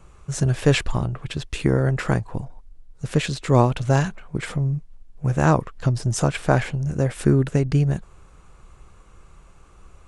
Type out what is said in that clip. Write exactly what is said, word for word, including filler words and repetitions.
is in a fish pond which is pure and tranquil. The fishes draw to that which from without comes in such fashion that their food they deem it.